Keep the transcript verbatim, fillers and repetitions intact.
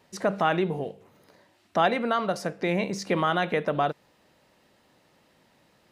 इसका तालिब हो, तालिब नाम रख सकते हैं इसके माना के एतबार